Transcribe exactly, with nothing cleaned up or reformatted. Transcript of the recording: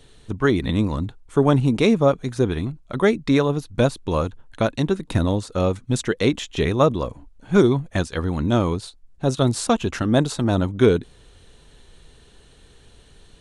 the breed in England, for when he gave up exhibiting, a great deal of his best blood got into the kennels of Mister H J Ludlow, who, as everyone knows, has done such a tremendous amount of good